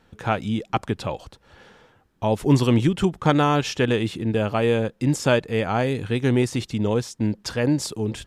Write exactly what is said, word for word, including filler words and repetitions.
K I abgetaucht. Auf unserem YouTube-Kanal stelle ich in der Reihe Inside A I regelmäßig die neuesten Trends und